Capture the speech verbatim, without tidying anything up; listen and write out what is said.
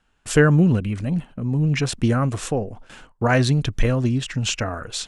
Fair moonlit evening, a moon just beyond the full, rising to pale the eastern stars.